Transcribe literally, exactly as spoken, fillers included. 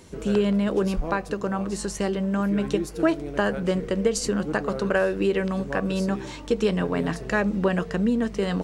Tiene un impacto económico y social enorme que cuesta de entender si uno está acostumbrado a vivir en un camino que tiene buenas, buenos caminos, tiene